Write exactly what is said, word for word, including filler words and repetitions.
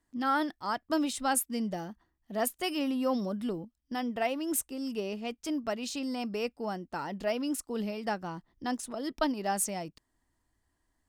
ನಾನ್ ಆತ್ಮವಿಶ್ವಾಸ್ದಿಂದ ರಸ್ತೆಗೆ ಇಳಿಯೋ ಮೊದ್ಲು ನನ್ ಡ್ರೈವಿಂಗ್ ಸ್ಕಿಲ್‌ಗೆ ಹೆಚ್ಚಿನ್ ಪರಿಶೀಲ್ನೆ ಬೇಕು ಅಂತ ಡ್ರೈವಿಂಗ್ ಸ್ಕೂಲ್ ಹೇಳ್ದಾಗ ನಂಗ್ ಸ್ವಲ್ಪ ನಿರಾಸೆ ಆಯ್ತು.